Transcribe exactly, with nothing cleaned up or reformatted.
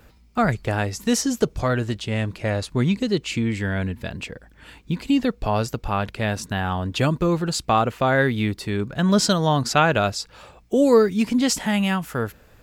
Alright guys, this is the part of the Jamcast where you get to choose your own adventure. You can either pause the podcast now and jump over to Spotify or YouTube and listen alongside us, or you can just hang out for